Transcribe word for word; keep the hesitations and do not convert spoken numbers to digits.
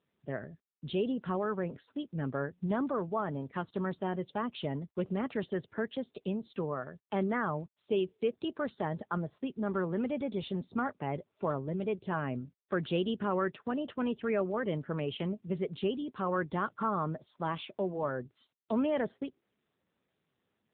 J D Power ranks Sleep Number number one in customer satisfaction with mattresses purchased in-store. And now, save fifty percent on the Sleep Number Limited Edition Smart Bed for a limited time. For J D Power twenty twenty-three award information, visit j d power dot com slash awards. Only at a Sleep